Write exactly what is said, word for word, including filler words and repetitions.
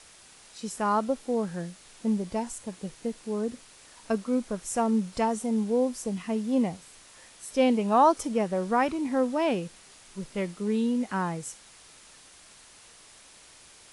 She saw before her, in the dusk of the thick wood, a group of some dozen wolves and hyenas, standing all together right in her way, with their green eyes